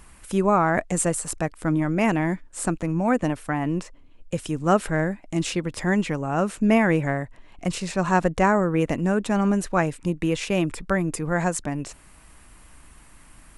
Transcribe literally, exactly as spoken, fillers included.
If you are, as I suspect from your manner, something more than a friend, if you love her, and she returns your love, marry her, and she shall have a dowry that no gentleman's wife need be ashamed to bring to her husband.